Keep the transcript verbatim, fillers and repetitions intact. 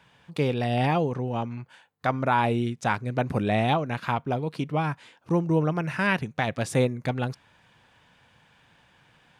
เกณฑ์แล้วรวมกำไรจากเงินปันผลแล้วนะครับเราก็คิดว่ารวมๆแล้วมัน ห้าถึงแปดเปอร์เซ็นต์ กำลัง